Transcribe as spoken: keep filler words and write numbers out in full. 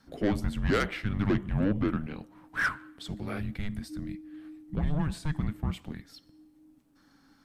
caused this reaction, and they're like, you're all better now. Whew, I'm so glad you gave this to me. Well, you weren't sick in the first place.